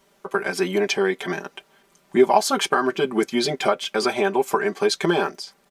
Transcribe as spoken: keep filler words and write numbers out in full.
as a unitary command. We have also experimented with using touch as a handle for in-place commands.